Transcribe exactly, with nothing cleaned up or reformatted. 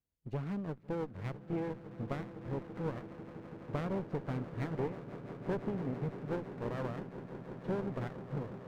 ᱡᱟᱦᱟᱱ ᱚᱠᱛᱚ ᱵᱷᱟᱨᱚᱛᱤᱭᱚ ᱫᱟᱜ ᱵᱷᱚᱠᱛᱚᱣᱟᱜ ᱫᱟᱲᱮ ᱪᱮᱛᱟᱱ ᱴᱷᱟᱶ ᱨᱮ ᱯᱨᱚᱛᱤᱱᱤଧିᱛᱵᱚ ᱠᱚᱨᱟᱣᱟ ᱪᱚᱞ ᱫᱟᱜ ᱫᱚ